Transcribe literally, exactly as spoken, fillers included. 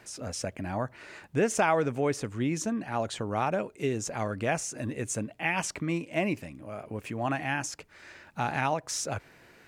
uh, second hour. This hour, the voice of reason, Alex Jurado, is our guest, and it's an Ask Me Anything. Uh, if you want to ask uh, Alex uh,